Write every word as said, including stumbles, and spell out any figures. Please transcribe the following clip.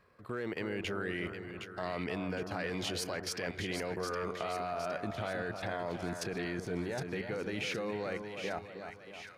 grim imagery um, in the Titans just like stampeding over uh, entire towns and cities, and yeah, they go, they show like yeah.